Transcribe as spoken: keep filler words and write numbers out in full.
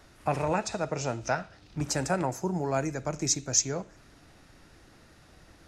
El relat s'ha de presentar mitjançant el formulari de participació